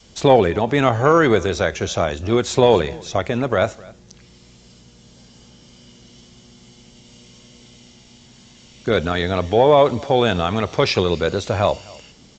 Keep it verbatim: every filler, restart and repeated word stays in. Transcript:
Slowly. Don't be in a hurry with this exercise. Do it slowly. Suck in the breath. Good. Now you're going to blow out and pull in. I'm going to push a little bit just to help.